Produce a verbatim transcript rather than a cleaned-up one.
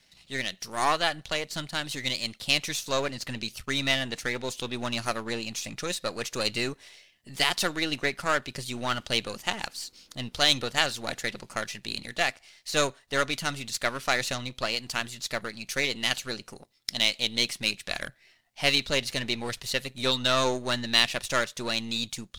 You're going to draw that and play it sometimes. You're going to Incanter's Flow it, and it's going to be three mana, and the tradable will still be one you'll have a really interesting choice about which do I do. That's a really great card because you want to play both halves. And playing both halves is why a tradable card should be in your deck. So there will be times you discover Fire Sale and you play it, and times you discover it and you trade it, and that's really cool. And it, it makes Mage better. Heavy plate is going to be more specific. You'll know when the matchup starts, do I need to